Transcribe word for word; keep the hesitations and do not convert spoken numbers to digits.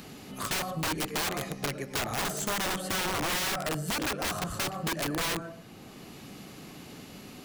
خاص بالاطار يحط لك اطار على الصوره نفسها، والزر الاخر خاص بالالوان